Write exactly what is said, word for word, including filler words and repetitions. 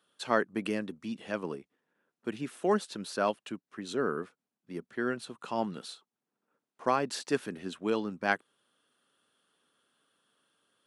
His heart began to beat heavily, but he forced himself to preserve the appearance of calmness. Pride stiffened his will and back.